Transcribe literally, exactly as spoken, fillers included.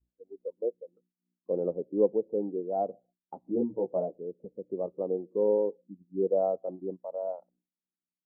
de muchos meses, ¿no? Con el objetivo puesto en llegar a tiempo para que este festival flamenco sirviera también para